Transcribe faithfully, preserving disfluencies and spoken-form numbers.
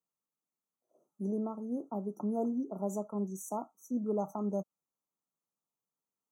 Il est marié avec Mialy Razakandisa, fille de la femme d'affaires.